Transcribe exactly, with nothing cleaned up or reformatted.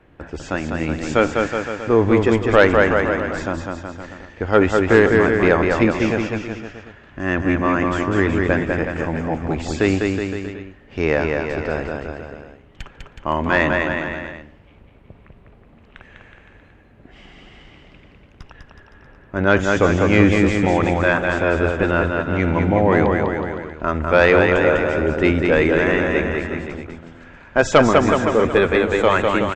the same needs. So, Lord, we just pray that your Holy Spirit might be our teacher, and we might really benefit from what we see here today. Amen. I noticed on the news this morning that uh, there's been a new memorial unveiled uh, to the D-Day landing. As someone who's got a bit of insight into